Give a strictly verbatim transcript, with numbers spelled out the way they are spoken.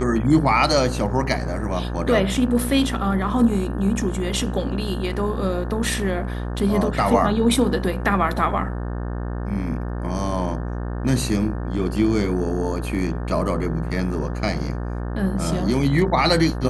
就是余华的小说改的是吧？活着。对，是一部非常，呃，然后女女主角是巩俐，也都呃都是这些都是非常优秀的，对，大腕儿大腕儿。嗯，哦，那行，有机会我我去找找这部片子，我看一眼。嗯，行。因为余华的这个